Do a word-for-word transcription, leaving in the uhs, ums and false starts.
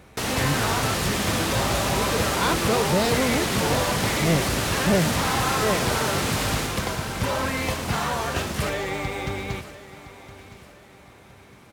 I felt bad when we did that.